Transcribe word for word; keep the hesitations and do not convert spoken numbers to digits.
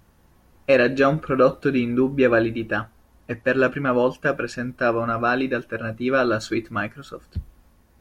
Era già un prodotto di indubbia validità, e per la prima volta presentava una valida alternativa alla suite Microsoft.